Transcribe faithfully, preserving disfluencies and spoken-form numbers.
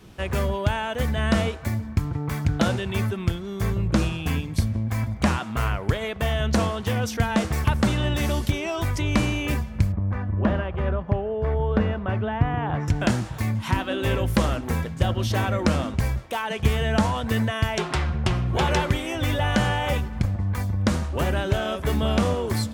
I go out at night underneath the moonbeams, got my Ray-Bans on just right. I feel a little guilty when I get a hole in my glass. Have a little fun with the double shot of rum, gotta get it on tonight. What I really like, what I love the most,